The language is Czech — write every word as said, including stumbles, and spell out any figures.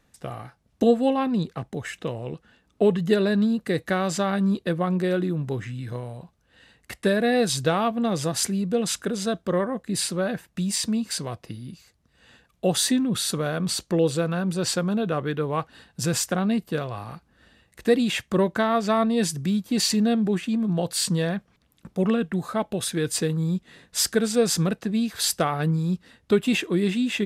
Povolaný apoštol, oddělený ke kázání evangelium Božího, které zdávna zaslíbil skrze proroky své v písmích svatých, o synu svém splozeném ze semene Davidova ze strany těla, kterýž prokázán jest býti synem Božím mocně podle ducha posvěcení skrze z mrtvých vstání, totiž o Ježíši